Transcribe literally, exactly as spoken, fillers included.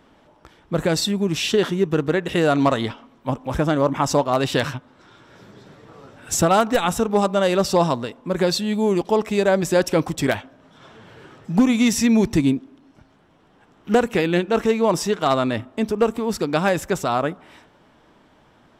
markaasuu yiri sheekh iyo berbere dhixeedaan maraya markaasaan war maxaa soo qaaday sheekha salaadii casr buu hadana ila soo hadlay markaasuu yiri qolkii yaraa masaajidkan ku jira gurigiisii muu tagin dharka ilaa dharkaygii waan sii qaadanay intuu dharkii uska gahay iska saaray